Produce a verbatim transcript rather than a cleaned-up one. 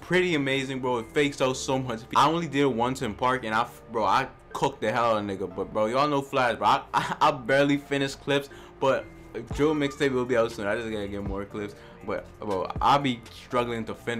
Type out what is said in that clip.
pretty amazing, bro. It fakes out so much. I only did it once in park, and I, bro, I cooked the hell out of a nigga. But bro, y'all know Flash, bro. I, I, I barely finished clips, but drill mixtape will be out soon. I just gotta get more clips. But bro, I'll be struggling to finish.